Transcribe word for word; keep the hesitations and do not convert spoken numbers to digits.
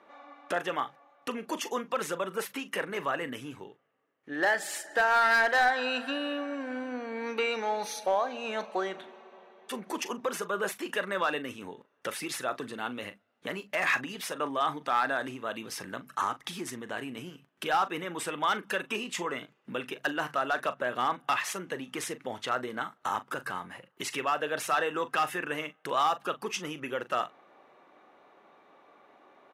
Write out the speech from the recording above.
तर्जमा, तुम कुछ उन पर जबरदस्ती करने वाले नहीं हो। लस्ता अलैहिम बिमुसैतिर, तुम कुछ उन पर जबरदस्ती करने वाले नहीं हो। तफसीर सिरातुल जनान में है, यानी ए हबीब सल्लल्लाहु ताला अलैहि वसल्लम, आपकी ये जिम्मेदारी नहीं कि आप इन्हें मुसलमान करके ही छोड़ें, बल्कि अल्लाह ताला का पैगाम अहसन तरीके से पहुंचा देना आपका काम है। इसके बाद अगर सारे लोग काफिर रहें तो आपका कुछ नहीं बिगड़ता।